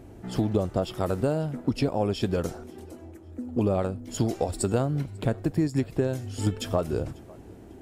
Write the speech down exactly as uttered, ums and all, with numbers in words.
suvdan tashqarida ucha olishidir. Ular suv ostidan katta tezlikda suzib chiqadi.